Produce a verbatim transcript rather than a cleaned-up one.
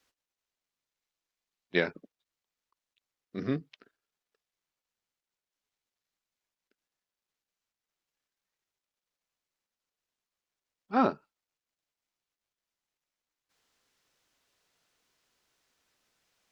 Yeah. Mm-hmm. Ah,